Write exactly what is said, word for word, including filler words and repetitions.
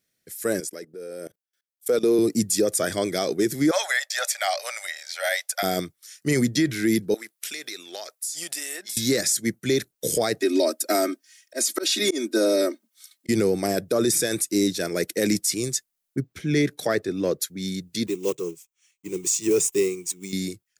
friends, like the fellow idiots I hung out with. We all were idiots in our own ways, right? Um, I mean, we did read, but we played a lot. You did? Yes, we played quite a lot. Um, especially in the, you know, my adolescent age and like early teens, we played quite a lot. We did a lot of, you know, mischievous things. We